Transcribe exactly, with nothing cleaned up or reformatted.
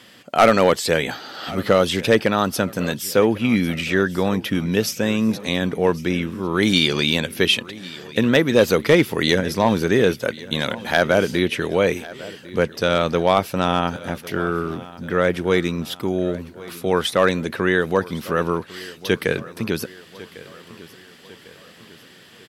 I don't know what to tell you, because you're taking on something that's so huge, you're going to miss things and or be really inefficient. And maybe that's okay for you, as long as it is, that, you know, have at it, do it your way. But uh, the wife and I, after graduating school, before starting the career of working forever, took a, I think it was